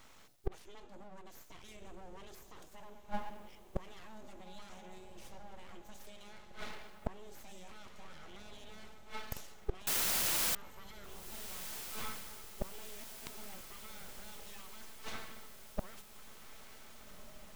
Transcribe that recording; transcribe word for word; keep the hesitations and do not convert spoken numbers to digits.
نحمده ونستعينه ونستغفره ونعوذ بالله من شرور أنفسنا ومن سيئات أعمالنا، من يهده الله فلا مضل له ومن يضلل فلا هادي له.